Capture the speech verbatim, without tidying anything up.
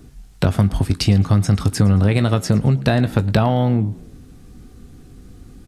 Davon profitieren Konzentration und Regeneration und deine Verdauung